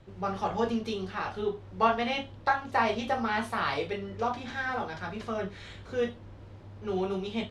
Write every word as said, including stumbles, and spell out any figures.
บอลขอโทษจริงๆค่ะคือบอลไม่ได้ตั้งใจที่จะมาสายเป็นรอบที่ห้าหรอกนะคะพี่เฟิร์นคือหนูหนูมีเหตุ